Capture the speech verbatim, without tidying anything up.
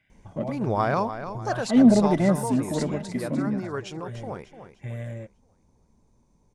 Meanwhile, let us consult some rules together on the original point.